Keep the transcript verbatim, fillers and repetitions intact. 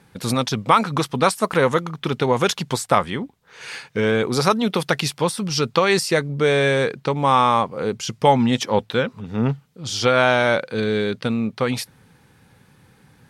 To znaczy Bank Gospodarstwa Krajowego, który te ławeczki postawił, yy, uzasadnił to w taki sposób, że to jest jakby, to ma yy, przypomnieć o tym, mhm. że yy, ten, to instytucja